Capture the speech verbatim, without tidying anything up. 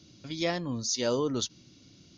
había anunciado los